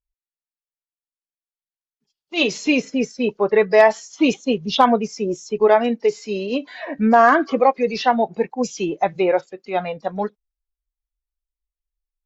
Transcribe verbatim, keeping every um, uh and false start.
Sì, sì, sì, sì, potrebbe essere, sì, sì, diciamo di sì, sicuramente sì, ma anche proprio, diciamo, per cui sì, è vero, effettivamente, è molto